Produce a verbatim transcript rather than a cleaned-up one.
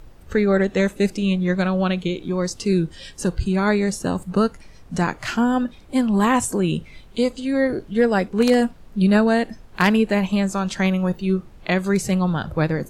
pre-ordered their fifty and you're going to want to get yours too. So P R yourself book dot com. And lastly, if you're, you're like, Leah, you know what? I need that hands-on training with you every single month, whether it's